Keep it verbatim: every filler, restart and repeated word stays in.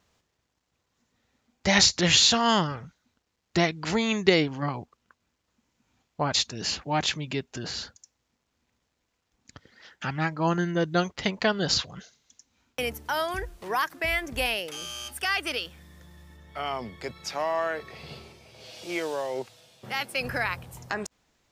That's the song that Green Day wrote. Watch this. Watch me get this. I'm not going in the dunk tank on this one. In its own rock band game. Sky Diddy. Um, Guitar Hero. That's incorrect. I'm